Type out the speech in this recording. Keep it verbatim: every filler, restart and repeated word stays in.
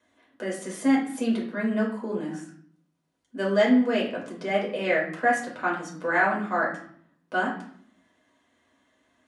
but its descent seemed to bring no coolness. The leaden weight of the dead air pressed upon his brow and heart, but